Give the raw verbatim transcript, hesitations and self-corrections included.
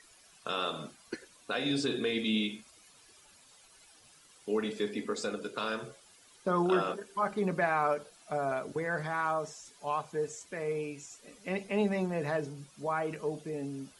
Um, I use it maybe forty, fifty percent of the time. So we're, um, we're talking about uh, warehouse, office space, any, anything that has wide open